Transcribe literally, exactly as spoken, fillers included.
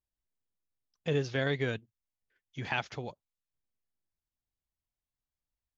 It is very good. You have to. wa-